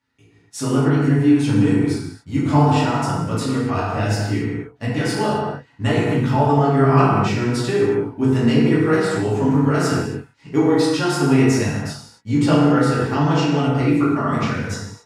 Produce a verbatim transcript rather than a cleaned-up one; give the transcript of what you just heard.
Celebrity interviews or news, you call the shots on what's in your podcast queue. And guess what? Now you can call them on your auto insurance too, with the Name Your Price tool from Progressive. It works just the way it sounds. You tell Progressive how much you want to pay for car insurance,